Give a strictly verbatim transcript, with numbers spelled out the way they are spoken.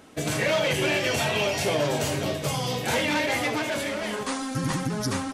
Quiero mi premio, Carlocho.